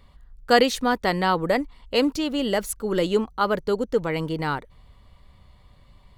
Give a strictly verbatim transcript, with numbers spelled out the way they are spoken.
Karishma தன்னாவுடன் M T V love ஸ்கூலையும் அவர் தொகுத்து வழங்கினார்.